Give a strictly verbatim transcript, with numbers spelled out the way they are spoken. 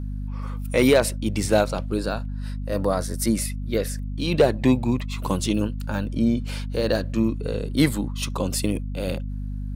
Uh, yes, he deserves appraisal, uh, but as it is, yes, he that do good should continue, and he uh, that do uh, evil should continue. Uh,